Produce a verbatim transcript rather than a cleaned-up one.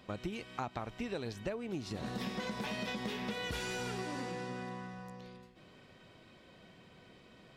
matí a partir de les deu i mitja.